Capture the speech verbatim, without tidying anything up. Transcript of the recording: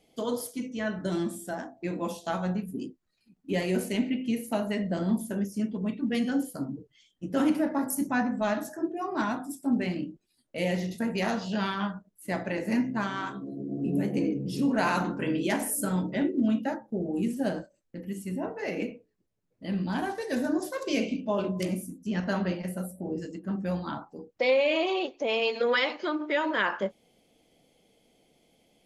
todos que tinham dança, eu gostava de ver. E aí eu sempre quis fazer dança, me sinto muito bem dançando. Então a gente vai participar de vários campeonatos também. É, a gente vai viajar, se apresentar, e vai ter jurado, premiação, é muita coisa, você precisa ver. É maravilhoso. Eu não sabia que polidense tinha também essas coisas de campeonato. Tem, tem, não é campeonato, é